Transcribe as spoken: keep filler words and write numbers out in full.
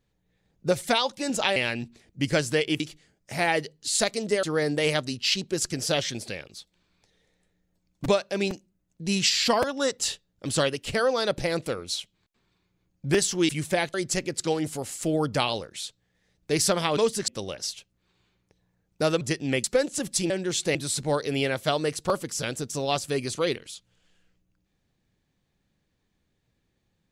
The Falcons, I am, because they had secondary and they have the cheapest concession stands. But, I mean, the Charlotte, I'm sorry, the Carolina Panthers, this week, you factory tickets going for four dollars. They somehow most expensive the list. Now, them didn't make expensive team understand to support in the N F L makes perfect sense. It's the Las Vegas Raiders.